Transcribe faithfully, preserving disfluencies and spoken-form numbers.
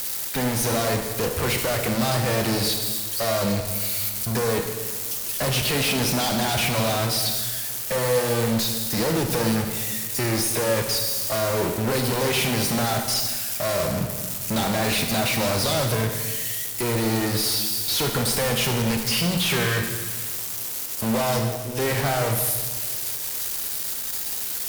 things that I that push back in my head is um, that education is not nationalized, and the other thing is that uh, regulation is not um, not nationalized either. It is circumstantial, and the teacher, while they have